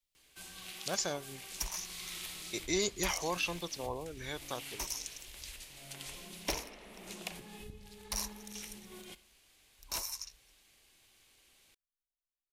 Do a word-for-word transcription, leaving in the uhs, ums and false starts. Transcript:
مثلا ايه ايه حوار شنطة رمضان اللي هي بتاعت